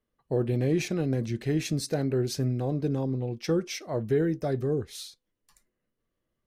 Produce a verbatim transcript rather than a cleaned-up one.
Ordination and education standards in non-denominational church are very diverse.